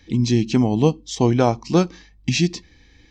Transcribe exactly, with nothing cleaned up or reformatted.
İnce Hekimoğlu, Soylu haklı, işit